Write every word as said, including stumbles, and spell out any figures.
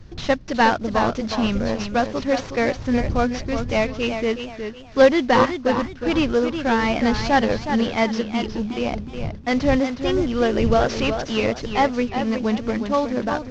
tripped about the vaulted chambers, rustled her skirts in the corkscrew staircases, floated back with a pretty little cry and a shudder from the edge of the oubliette, and turned a singularly well-shaped ear to everything that Winterbourne told her about